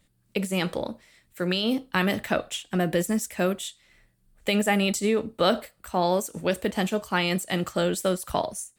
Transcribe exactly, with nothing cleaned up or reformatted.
Example, for me, I'm a coach. I'm a business coach. Things I need to do, book calls with potential clients and close those calls.